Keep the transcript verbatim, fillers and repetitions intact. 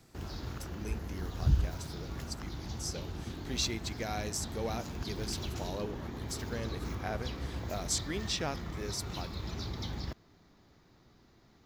lengthier podcast for the next few weeks. So appreciate you guys. Go out and give us a follow on Instagram if you haven't. Uh, screenshot this podcast.